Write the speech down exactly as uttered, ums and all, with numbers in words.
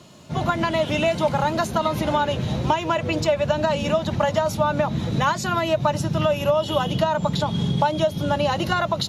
అనే విలేజ్ ఒక రంగస్థలం సినిమాని మైమరిపించే విధంగా ఈ రోజు ప్రజాస్వామ్యం నాశనం అయ్యే పరిస్థితుల్లో ఈ రోజు అధికార పక్షం పనిచేస్తుందని అధికార పక్షం